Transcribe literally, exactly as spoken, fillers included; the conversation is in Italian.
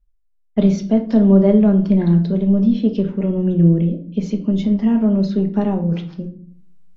Rispetto al modello antenato le modifiche furono minori e si concentrarono sui paraurti.